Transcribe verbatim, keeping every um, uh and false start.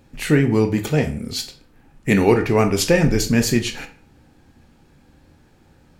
tree will be cleansed. In order to understand this message,